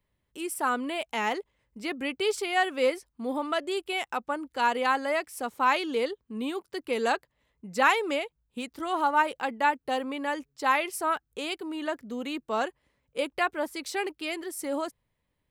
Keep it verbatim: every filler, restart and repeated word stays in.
ई सामने आयल जे ब्रिटिश एयरवेज मोहम्मदीकेँ अपन कार्यालयक सफाई लेल नियुक्त कयलक, जाहिमे हीथ्रो हवाई अड्डा टर्मिनल चारि सँ एक मीलक दूरी पर एकटा प्रशिक्षण केन्द्र सेहो।